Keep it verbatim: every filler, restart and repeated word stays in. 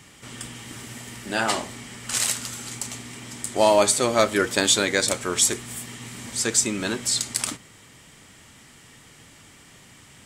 Now, while I still have your attention, I guess after sixteen minutes,